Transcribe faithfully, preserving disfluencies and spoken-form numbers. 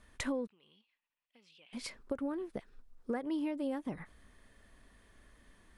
told me as yet but one of them. Let me hear the other.